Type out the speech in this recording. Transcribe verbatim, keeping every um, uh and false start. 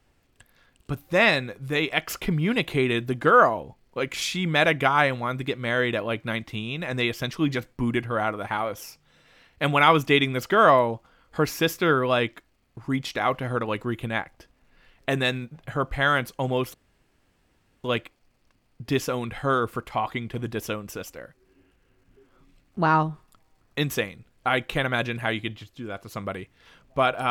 But then they excommunicated the girl. Like, she met a guy and wanted to get married at like nineteen, and they essentially just booted her out of the house. And when I was dating this girl, her sister like reached out to her to like reconnect. And then her parents almost like disowned her for talking to the disowned sister. Wow. Insane. I can't imagine how you could just do that to somebody. But uh